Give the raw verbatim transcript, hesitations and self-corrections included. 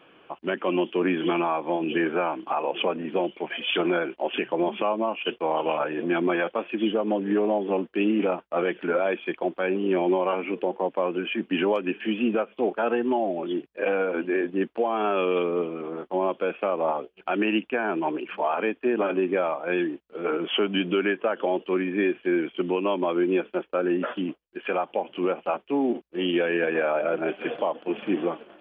mais qu'on autorise maintenant à vendre des armes, alors soi-disant professionnelles. On sait comment ça marche, c'est pas là. Il n'y a, a pas suffisamment de violence dans le pays, là, avec le I C E et compagnie, on en rajoute encore par-dessus. Puis je vois des fusils d'assaut, carrément, euh, des, des points, euh, comment on appelle ça, là, américains. Non, mais il faut arrêter, là, les gars. Et, euh, ceux du, de l'État qui ont autorisé ce, ce bonhomme à venir s'installer ici, c'est la porte ouverte à tout. Et, et, et, et, c'est pas possible, hein.